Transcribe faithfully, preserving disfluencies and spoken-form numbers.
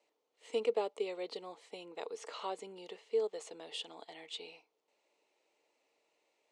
Think about the original thing that was causing you to feel this emotional energy.